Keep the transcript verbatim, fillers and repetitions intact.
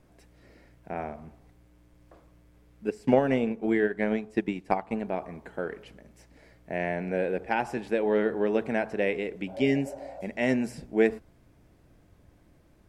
Um, this morning we are going to be talking about encouragement. And the, the passage that we're, we're looking at today, it begins and ends with